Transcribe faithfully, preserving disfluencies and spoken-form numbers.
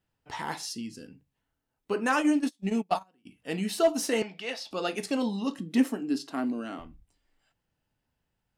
past season. But now you're in this new body, and you still have the same gifts, but like it's going to look different this time around.